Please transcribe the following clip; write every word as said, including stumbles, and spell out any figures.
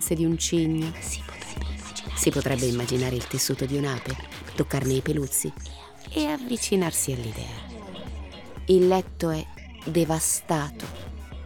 di un cigno. Si potrebbe immaginare, si potrebbe immaginare il tessuto di un'ape, toccarne i peluzzi e avvicinarsi all'idea. Il letto è devastato